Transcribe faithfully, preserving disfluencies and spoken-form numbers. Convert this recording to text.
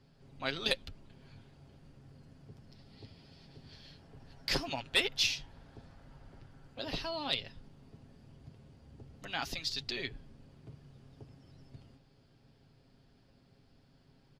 My lip. Come on, bitch! Where the hell are you? Running out of things to do.